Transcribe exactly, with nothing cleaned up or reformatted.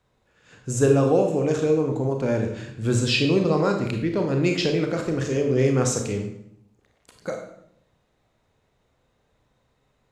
זה לרוב הולך להיות במקומות האלה, וזה שינוי דרמטי, כי פתאום אני, כשאני לקחתי מחירים בריאים מעסקים,